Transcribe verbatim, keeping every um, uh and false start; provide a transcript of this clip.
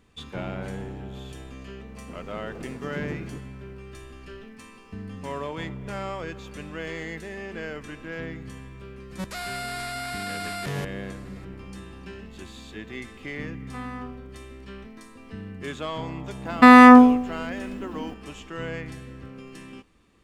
Skies are dark and gray. For a week now it's been raining every day. And again, the city kid is on the couch still trying to rope a stray.